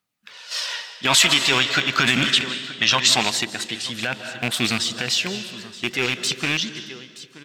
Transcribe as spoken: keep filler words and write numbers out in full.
Il y a ensuite les théories économiques, les gens qui sont dans ces perspectives-là pensent aux incitations, les théories psychologiques.